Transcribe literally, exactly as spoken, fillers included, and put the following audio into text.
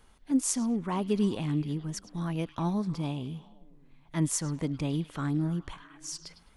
And so Raggedy Andy was quiet all day, and so the day finally passed.